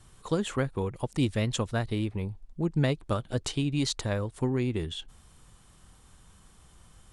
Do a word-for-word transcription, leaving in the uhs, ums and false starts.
Close record of the events of that evening would make but a tedious tale for readers.